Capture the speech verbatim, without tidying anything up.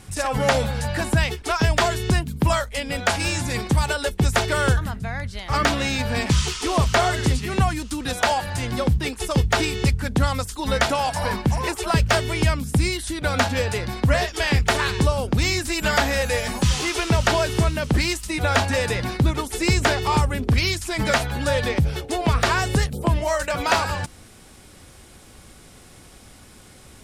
Tell room, cause ain't nothing worse than flirting and teasing. Try to lift the skirt. I'm a virgin. I'm leaving. You a virgin. You know you do this often. Yo, think so deep it could drown a school of dolphin. It's like every M C she done did it. Redman, Caplo, Weezy done hit it. Even the boys from the Beastie done did it. Little Caesar, R and B singer split it. Rumor has it from word of mouth.